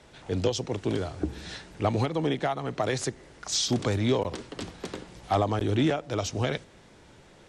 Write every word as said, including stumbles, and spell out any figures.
en dos oportunidades. La mujer dominicana me parece superior a la mayoría de las mujeres